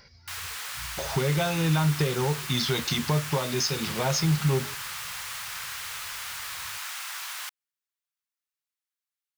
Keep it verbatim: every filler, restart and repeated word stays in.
Juega de delantero y su equipo actual es el Racing Club